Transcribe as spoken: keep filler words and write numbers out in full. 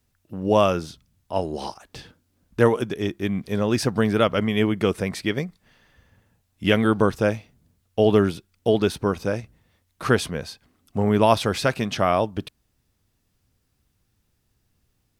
was a lot. There, and, and Elisa brings it up. I mean, it would go Thanksgiving, younger birthday, older's oldest birthday, Christmas. When we lost our second child,